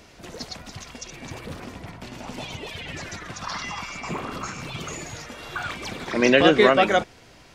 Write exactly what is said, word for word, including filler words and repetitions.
I mean, they're fuck just it, running.